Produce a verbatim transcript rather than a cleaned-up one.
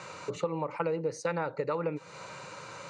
يوصلوا للمرحلة دي، بس أنا كدولة